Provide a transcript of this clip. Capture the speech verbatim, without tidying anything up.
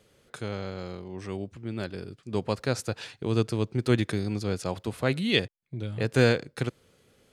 К- уже упоминали до подкаста. И вот эта вот методика называется аутофагия. Да. Это